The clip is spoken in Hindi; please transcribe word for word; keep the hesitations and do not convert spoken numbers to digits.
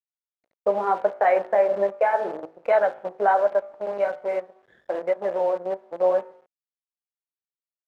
तो वहाँ पर साइड साइड में क्या क्या रखूँ, फ्लावर रखूँ या फिर जैसे रोज रोज